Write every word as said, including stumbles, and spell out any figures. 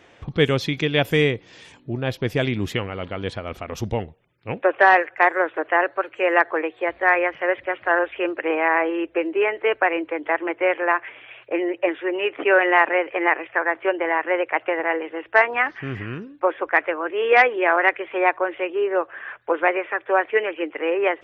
pero sí que le hace una especial ilusión a la alcaldesa de Alfaro, supongo, ¿no? Total, Carlos, total, porque la colegiata ya sabes que ha estado siempre ahí pendiente para intentar meterla en, en su inicio en la red, en la restauración de la red de catedrales de España, uh-huh. por su categoría, y ahora que se haya conseguido pues varias actuaciones, y entre ellas